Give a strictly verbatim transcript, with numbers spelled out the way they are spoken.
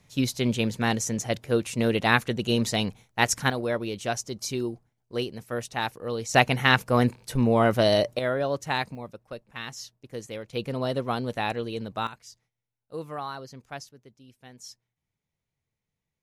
Houston, James Madison's head coach, noted after the game, saying that's kind of where we adjusted to late in the first half, early second half, going to more of an aerial attack, more of a quick pass, because they were taking away the run with Adderley in the box. Overall, I was impressed with the defense.